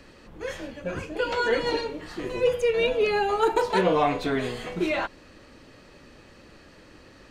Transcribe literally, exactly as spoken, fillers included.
Come on in. Nice to meet you. It's been a long journey. Yeah.